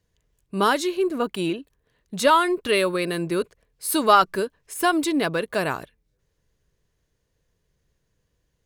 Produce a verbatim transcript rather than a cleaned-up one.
ماجہِ ہٕنٛدۍ ؤکیٖل جان ٹریوینَن دِیُت سُہ واقعہٕ سمجھہِ نٮ۪بر قرار۔